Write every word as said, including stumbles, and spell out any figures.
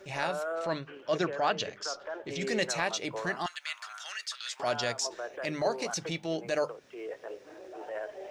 have from other projects. If you can attach a print-on-demand component to those projects and market to people that are